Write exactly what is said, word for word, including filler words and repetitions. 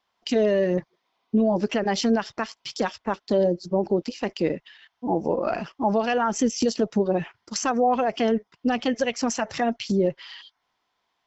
que nous, on veut que la machine reparte puis qu'elle reparte euh, du bon côté. Fait que on va, euh, on va relancer le C I U S là, pour, euh, pour savoir à quel, dans quelle direction ça prend puis euh,